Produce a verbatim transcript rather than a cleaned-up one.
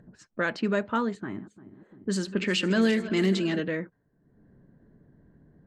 brought to you by PolyScience. This is Patricia Miller, Managing Editor.